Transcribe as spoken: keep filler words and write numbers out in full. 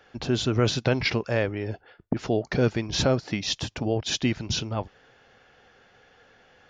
enters the residential area before curving southeast towards Stevenson Avenue.